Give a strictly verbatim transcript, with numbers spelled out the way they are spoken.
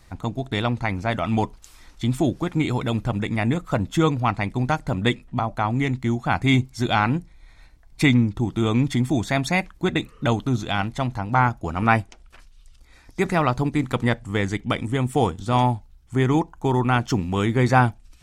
Hàng không quốc tế Long Thành giai đoạn một. Chính phủ quyết nghị Hội đồng thẩm định nhà nước khẩn trương hoàn thành công tác thẩm định, báo cáo nghiên cứu khả thi dự án, trình Thủ tướng Chính phủ xem xét quyết định đầu tư dự án trong tháng ba của năm nay. Tiếp theo là thông tin cập nhật về dịch bệnh viêm phổi do virus corona chủng mới gây ra.